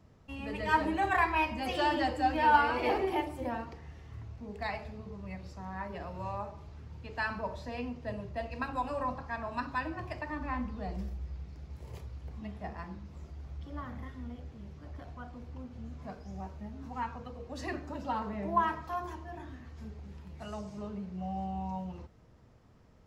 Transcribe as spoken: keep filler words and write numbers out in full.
Ini kabinnya merameti. Jajal-jajal ya, ya guys ya. Buka dulu pemirsa, ya Allah. Kita unboxing dan udan. Emang wongnya urung tekan omah, paling lagi tekan randuan. Negaan. Ki larang lek, kok gak kuat tuku iki. Gak kuat kan. Wong aku tuku sirkus lawe. Kuat to tapi ora tuku. telung puluh lima.